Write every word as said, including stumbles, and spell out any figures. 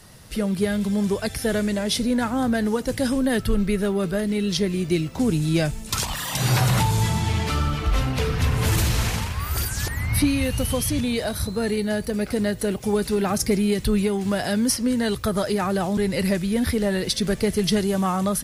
بيونغ يانغ منذ أكثر من عشرين عاما وتكهنات بذوبان الجليد الكوري. في تفاصيل أخبارنا، تمكنت القوات العسكرية يوم أمس من القضاء على عمر إرهابي خلال الاشتباكات الجارية مع عناصر